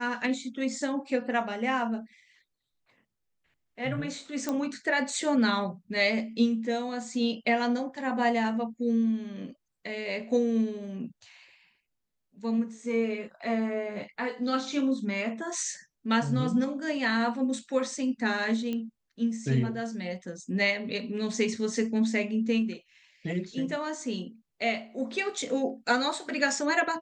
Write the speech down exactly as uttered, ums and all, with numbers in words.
a instituição que eu trabalhava era uma Uhum. instituição muito tradicional, né, então, assim, ela não trabalhava com, eh, com vamos dizer, eh, a nós tínhamos metas, mas nós Uhum. não ganhávamos porcentagem em cima Sim. das metas, né, eu não sei se você consegue entender. Sim, sim. Então, assim, eh, o que eu ti o a nossa obrigação era